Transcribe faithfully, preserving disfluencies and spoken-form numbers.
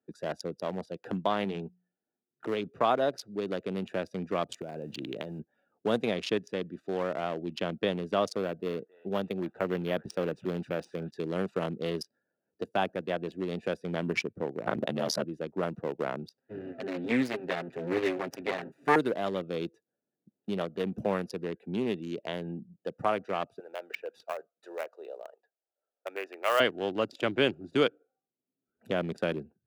success. So it's almost like combining great products with like an interesting drop strategy. And one thing I should say before uh, we jump in is also that the one thing we covered in the episode that's really interesting to learn from is the fact that they have this really interesting membership program, and they also have these like run programs, mm-hmm. and then using them to really, once again, further elevate, you know, the importance of their community, and the product drops and the memberships are directly aligned. Amazing. All right, well, let's jump in. Let's do it. Yeah, I'm excited.